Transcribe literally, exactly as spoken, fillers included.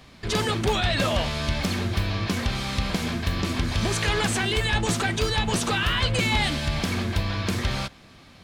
Yo no puedo. Busca una salida, busco ayuda, busco a alguien.